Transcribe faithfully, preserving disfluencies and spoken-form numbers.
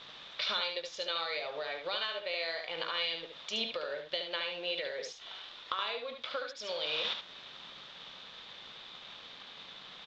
kind of scenario where I run out of air and I am deeper than nine meters, I would personally